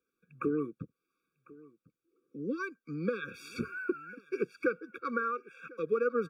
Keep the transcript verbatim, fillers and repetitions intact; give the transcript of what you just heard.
group. Group. What mess is going to come out of whatever's